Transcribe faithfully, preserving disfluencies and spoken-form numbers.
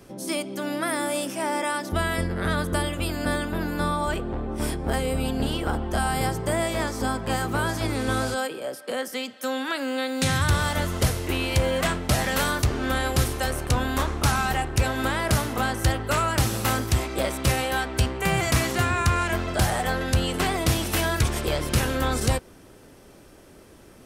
Si tú me dijeras ven hasta el fin del mundo hoy, baby, ni batallas de eso que fácil no soy. Es que si tú me engañaras te pidiera perdón. Me gustas como para que me rompas el corazón. Y es que yo a ti te rezara, tú eras mi religión. Y es que no sé